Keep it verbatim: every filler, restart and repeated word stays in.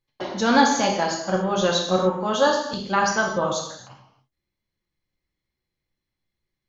Zones seques, herboses o rocoses i clars del bosc.